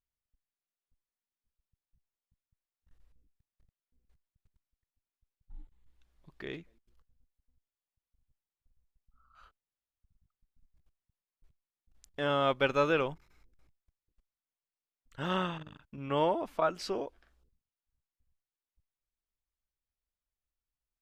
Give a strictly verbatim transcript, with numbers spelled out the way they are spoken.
Ok. Ah, verdadero. ¡Ah! No, falso.